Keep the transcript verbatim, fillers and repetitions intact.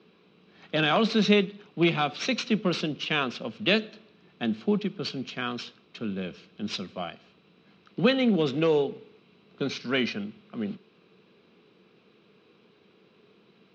And I also said we have sixty percent chance of death and forty percent chance to live and survive. Winning was no consideration. I mean,